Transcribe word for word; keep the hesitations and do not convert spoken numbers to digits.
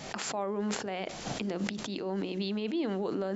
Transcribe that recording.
a four room flat in a B T O maybe maybe in Woodlands